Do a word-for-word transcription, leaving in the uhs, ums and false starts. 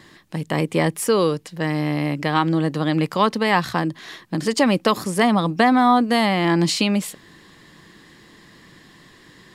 והייתה התייעצות, וגרמנו לדברים לקרות ביחד, ואני חושבת שמתוך זה, עם הרבה מאוד אנשים